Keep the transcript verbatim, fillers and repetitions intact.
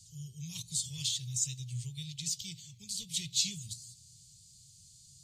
O Marcos Rocha, na saída de um jogo, ele disse que um dos objetivos